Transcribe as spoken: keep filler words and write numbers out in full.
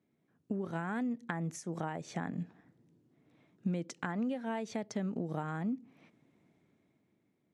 Uran anzureichern. Mit angereichertem Uran